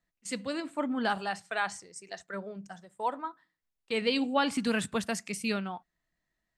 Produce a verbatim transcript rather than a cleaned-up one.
Se pueden formular las frases y las preguntas de forma que dé igual si tu respuesta es que sí o no.